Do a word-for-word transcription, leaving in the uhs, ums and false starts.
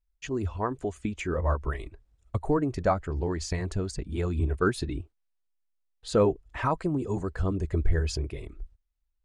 potentially harmful feature of our brain, according to Doctor Laurie Santos at Yale University. So, how can we overcome the comparison game?